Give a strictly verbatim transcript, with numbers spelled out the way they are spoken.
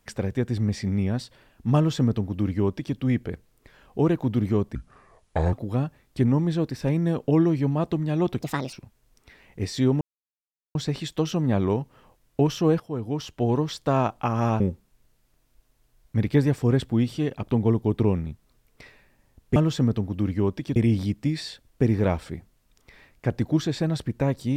εκστρατεία της Μεσσηνίας, μάλωσε με τον Κουντουριώτη και του είπε: «Ωρε Κουντουριώτη, άκουγα και νόμιζα ότι θα είναι όλο γεμάτο μυαλό το κεφάλι σου. Εσύ όμως έχεις τόσο μυαλό όσο έχω εγώ σπόρο στα α μου». Μερικές διαφορές που είχε από τον Κολοκοτρώνη. Μάλωσε με τον Κουντουριώτη και περιηγητής περιγράφει: «Κατοικούσε σε ένα σπιτάκι